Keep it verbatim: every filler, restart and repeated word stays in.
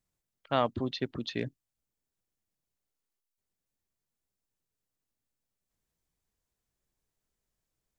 हाँ, पूछिए पूछिए।